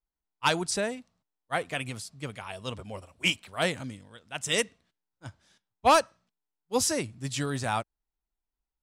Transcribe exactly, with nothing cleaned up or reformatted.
I would say, right? Got to give us, give a guy a little bit more than a week, right? I mean, that's it. But we'll see. The jury's out.